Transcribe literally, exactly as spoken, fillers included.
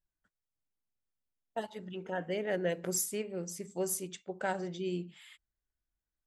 Tá de brincadeira, não é possível. Se fosse, tipo, caso de